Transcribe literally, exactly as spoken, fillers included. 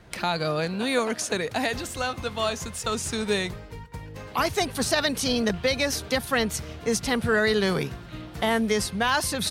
Chicago and New York City. I just love the voice. It's so soothing. I think for seventeen, the biggest difference is Temporary Louie and this massive